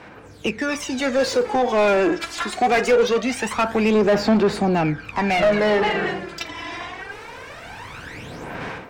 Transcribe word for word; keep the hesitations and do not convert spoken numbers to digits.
Et que si Dieu veut secours, euh, tout ce qu'on va dire aujourd'hui, ce sera pour l'élévation de son âme. Amen. Amen.